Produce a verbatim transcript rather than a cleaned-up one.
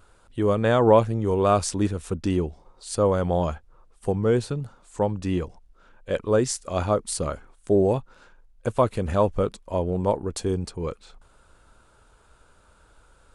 You are now writing your last letter for Deal. So am I. For Merton, from Deal. At least, I hope so, for, if I can help it, I will not return to it.